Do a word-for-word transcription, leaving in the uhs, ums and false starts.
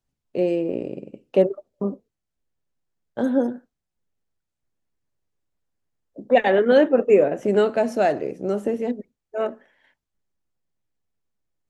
eh, que no- ajá, claro, no deportivas, sino casuales. No sé si has visto.